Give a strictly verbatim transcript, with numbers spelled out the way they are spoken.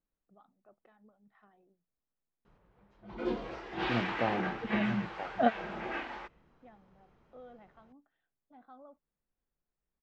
หวังกับการเมืองไทยเหมือนกันเอออย่างแบบเออหลายครั้งหลายครั้งเรา